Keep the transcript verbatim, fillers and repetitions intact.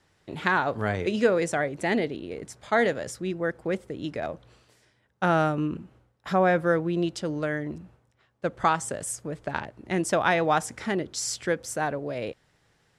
and how. Right. The ego is our identity. It's part of us. We work with the ego. Um, however, we need to learn the process with that. And so ayahuasca kind of strips that away.